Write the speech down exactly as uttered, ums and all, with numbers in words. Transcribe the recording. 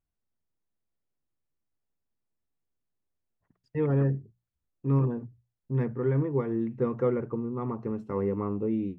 Sí, vale. No, no, no hay problema. Igual tengo que hablar con mi mamá que me estaba llamando y